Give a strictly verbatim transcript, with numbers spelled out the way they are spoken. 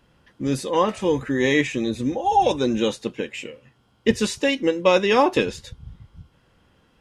This artful creation is more than just a picture. It's a statement by the artist.